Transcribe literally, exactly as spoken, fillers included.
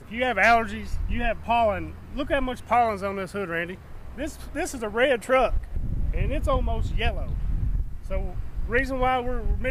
If you have allergies, you have pollen. Look how much pollen's on this hood, Randy. This this is a red truck, and it's almost yellow. So reason why we're